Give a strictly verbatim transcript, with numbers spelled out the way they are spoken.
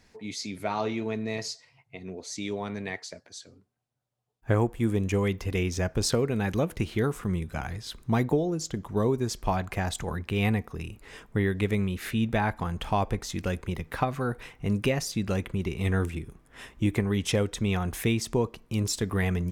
you see value in this, and we'll see you on the next episode. I hope you've enjoyed today's episode, and I'd love to hear from you guys. My goal is to grow this podcast organically, where you're giving me feedback on topics you'd like me to cover and guests you'd like me to interview. You can reach out to me on Facebook, Instagram, and